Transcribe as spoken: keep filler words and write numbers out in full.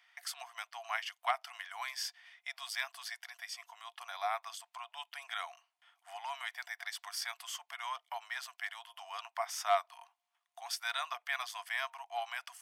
que movimentou mais de quatro milhões e duzentos e trinta e cinco mil toneladas do produto em grão, volume oitenta e três por cento superior ao mesmo período do ano passado. Considerando apenas novembro, o aumento